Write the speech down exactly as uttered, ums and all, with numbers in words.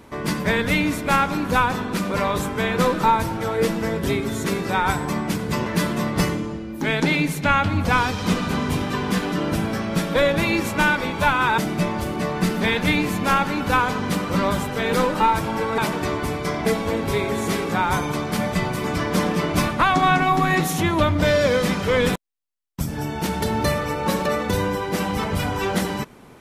Feliz Navidad, próspero año y felicidad. Feliz Navidad, feliz Navidad, feliz Navidad, próspero año y felicidad. I wanna wish you a Merry Christmas.